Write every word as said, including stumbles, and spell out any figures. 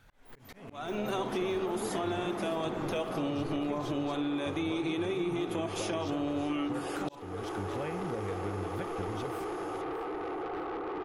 وأن أقيموا الصلاة واتقوه وهو الذي إليه تحشرون. Complain they have been victims of